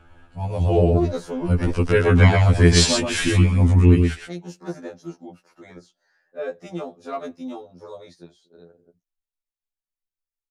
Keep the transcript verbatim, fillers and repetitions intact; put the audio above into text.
On the whole, I feel better now with this slight feeling of relief. Em que os presidentes dos clubes portugueses uh, tinham, geralmente tinham jornalistas uh,